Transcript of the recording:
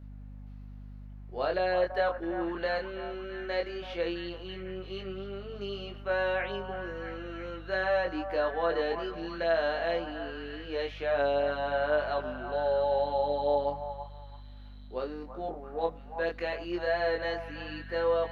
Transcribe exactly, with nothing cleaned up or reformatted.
ولا تقولن لشيء إني فاعل ذلك غدا إلا أن يشاء الله واذكر ربك إذا نسيت